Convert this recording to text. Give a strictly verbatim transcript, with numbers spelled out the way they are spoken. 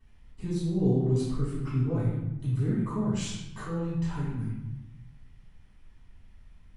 His wool was perfectly white and very coarse, curling tightly.